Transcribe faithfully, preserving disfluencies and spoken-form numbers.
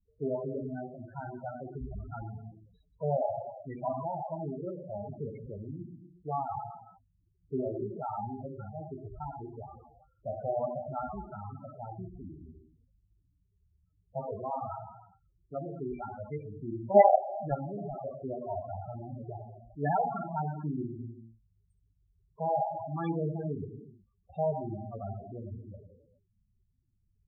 ตัวเป็นงานสำคัญการประชุมสำคัญก็มีความว่าต้องมีเรื่องของเหตุผลว่าตัวหรือการมีปัญหาด้านสุขภาพหรือเปล่าแต่พอสัปดาห์ที่สามสัปดาห์ที่สี่ปรากฏว่ารัฐมนตรีต่างประเทศของจีนก็ยังไม่มาเตือนออกจากตรงนั้นเลยแล้วทางการจีนก็ไม่ได้ให้ข้อมูลอะไรเรื่องนี้เลย